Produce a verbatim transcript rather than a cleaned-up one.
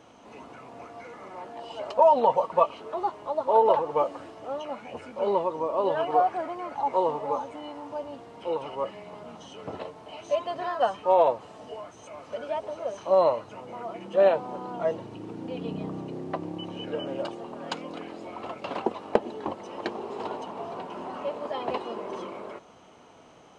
Allah Akbar. Allah Allah Allah Akbar. Allah Akbar. Allah Akbar. Allah Akbar. Allah Akbar. Kereta tu ke? Oh. Tadi jatuh ke? Oh. Jangan. Ai. Okey okey okey. Jangan ya. Kepo jangan kepo.